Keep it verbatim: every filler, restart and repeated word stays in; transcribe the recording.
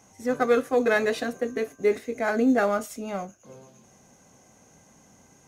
Se seu cabelo for grande, a chance dele ficar lindão assim, ó.